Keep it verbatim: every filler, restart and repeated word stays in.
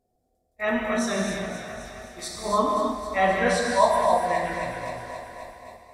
Ampersand, इसको हम address of operator कहते हैं।